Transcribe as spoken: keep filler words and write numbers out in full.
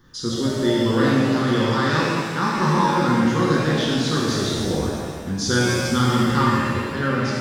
This is with the Lorain County, Ohio Alcohol and Drug Addiction Services Board, and says it's not uncommon for parents